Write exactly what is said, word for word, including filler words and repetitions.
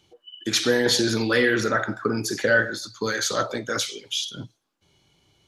experiences and layers that I can put into characters to play. So I think that's really interesting.